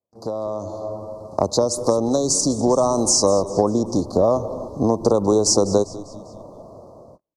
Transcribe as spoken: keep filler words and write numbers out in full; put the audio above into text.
Că această nesiguranță politică nu trebuie să de